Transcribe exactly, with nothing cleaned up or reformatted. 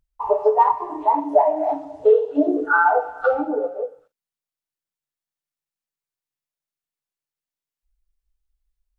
The potassium transplant, eighteen hours, ten minutes.